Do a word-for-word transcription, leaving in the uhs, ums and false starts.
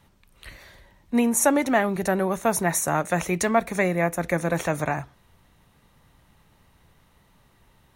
Ni'n symud mewn gyda nhw wythnos nesaf, felly dyma'r cyfeiriad ar gyfer y llyfrau.